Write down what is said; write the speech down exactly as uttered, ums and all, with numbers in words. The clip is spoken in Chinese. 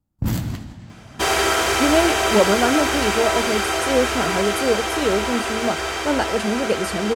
因为我们完全可以说 OK 自由市场还是自由自由供需嘛，那哪个城市给的钱多